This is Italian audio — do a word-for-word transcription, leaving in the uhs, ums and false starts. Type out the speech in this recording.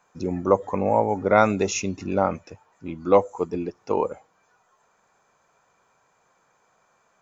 di un blocco nuovo, grande e scintillante, il blocco del lettore.